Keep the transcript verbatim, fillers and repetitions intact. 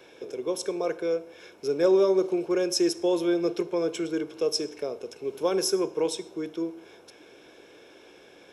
Търговска марка, за нелоялна конкуренция, използване на натрупана чужда репутация и така нататък. Но това не са въпроси, които